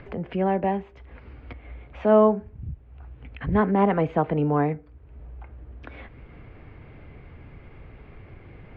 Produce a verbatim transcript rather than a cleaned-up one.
and feel our best. So I'm not mad at myself anymore.